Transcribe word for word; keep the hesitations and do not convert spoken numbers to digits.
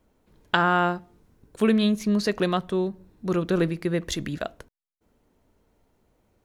a kvůli měnícímu se klimatu budou tyhle výkyvy přibývat.